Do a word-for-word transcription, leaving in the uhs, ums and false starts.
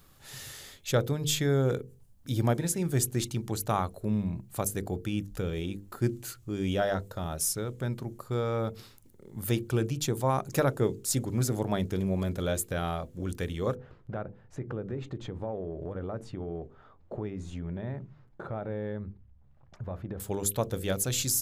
Și atunci e mai bine să investești timpul ăsta acum față de copiii tăi cât îi ai acasă, pentru că vei clădi ceva, chiar dacă, sigur, nu se vor mai întâlni momentele astea ulterior, dar se clădește ceva, o, o relație, o coeziune care va fi de folos toată viața și